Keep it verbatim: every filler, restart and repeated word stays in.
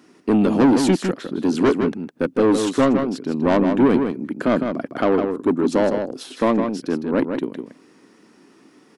In the Holy Sutras it is written that those strongest in wrongdoing can become, by power of good resolve, the strongest in right doing.